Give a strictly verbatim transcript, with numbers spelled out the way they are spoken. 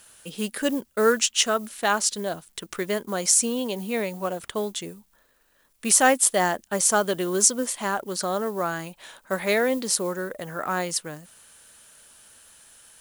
He couldn't urge Chub fast enough to prevent my seeing and hearing what I've told you. Besides that, I saw that Elizabeth's hat was on awry, her hair in disorder, and her eyes red.